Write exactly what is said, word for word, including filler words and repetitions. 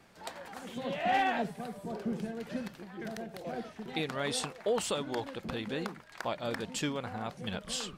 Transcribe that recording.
Yes! Ian Rayson also walked the P B by over two and a half minutes.